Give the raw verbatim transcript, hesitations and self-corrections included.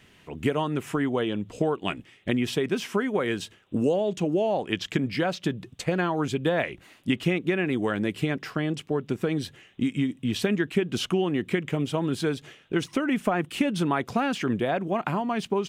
Get on the freeway in Portland, and you say, this freeway is wall to wall. It's congested ten hours a day. You can't get anywhere, and they can't transport the things. You, you, you send your kid to school, and your kid comes home and says, there's thirty-five kids in my classroom, Dad. What, how am I supposed